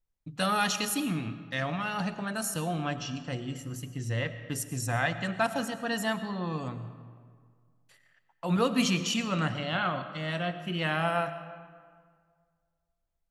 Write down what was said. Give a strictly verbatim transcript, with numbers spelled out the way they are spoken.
Então, eu acho que assim, é uma recomendação, uma dica aí, se você quiser pesquisar e tentar fazer, por exemplo, o meu objetivo, na real, era criar